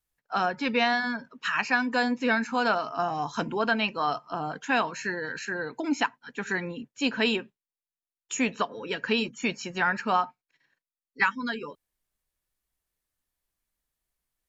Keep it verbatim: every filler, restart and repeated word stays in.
呃，这边爬山跟自行车的呃很多的那个呃 trail 是是共享的，就是你既可以去走，也可以去骑自行车。然后呢，有